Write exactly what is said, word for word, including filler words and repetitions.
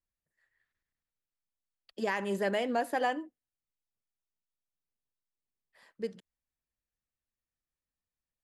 يعني زمان مثلا